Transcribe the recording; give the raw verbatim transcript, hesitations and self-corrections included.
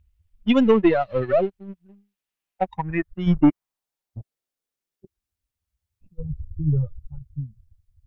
even though they are a relatively small community, they to the country.